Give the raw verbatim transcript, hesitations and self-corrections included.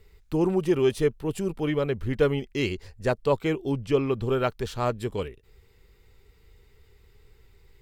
তরমুজে রয়েছে প্রচুর পরিমাণে ভিটামিন এ, যা ত্বকের ঔজ্জ্বল্য ধরে রাখতে সাহায্য করে।